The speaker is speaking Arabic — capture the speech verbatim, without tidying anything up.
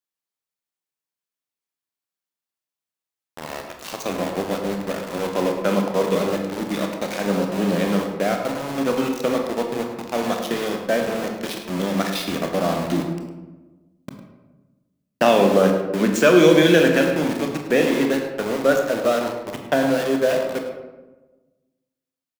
حصل موقف إيه بقى، هو طلب سمك برضه، قال لك دي أكتر حاجة مضمونة هنا وبتاع، فالمهم جابوا له السمك وبطنه مفتوحة ومحشية وبتاع، المهم اكتشف إن هو محشي عبارة عن دود. اه والله، وبتساوي هو بيقول لي أنا أكلته ومش واخد بالي إيه ده، فالمهم بسأل بقى أنا أنا إيه ده؟